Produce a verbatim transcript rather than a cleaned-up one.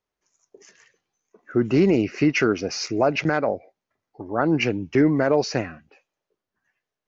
Houdini features a sludge metal, grunge and doom metal sound.